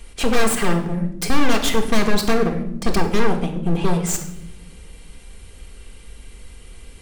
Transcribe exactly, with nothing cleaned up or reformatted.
She was, however, too much her father's daughter to do anything in haste.